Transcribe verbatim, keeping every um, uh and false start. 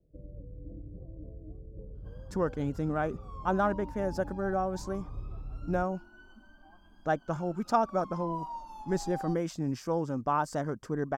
to work anything, right? I'm not a big fan of Zuckerberg, obviously. No. Like the whole, we talk about the whole misinformation and trolls and bots that hurt Twitter back